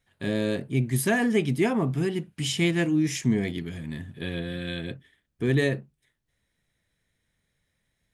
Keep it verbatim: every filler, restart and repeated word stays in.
Ee, ya güzel de gidiyor ama böyle bir şeyler uyuşmuyor gibi hani. Ee, böyle